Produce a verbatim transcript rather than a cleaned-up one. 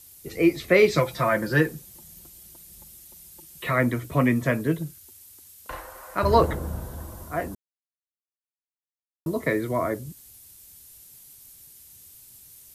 It's, it's face-off time, is it? Kind of pun intended. Have a look. I look at it is what I